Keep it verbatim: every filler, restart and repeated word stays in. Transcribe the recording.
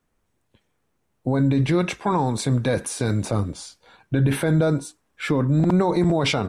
When the judge pronounced him death sentence, the defendant showed no emotion.